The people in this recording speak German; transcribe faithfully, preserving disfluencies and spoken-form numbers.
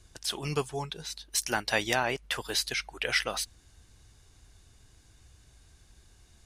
zu unbewohnt ist, ist Lantau touristisch gut erschlossen.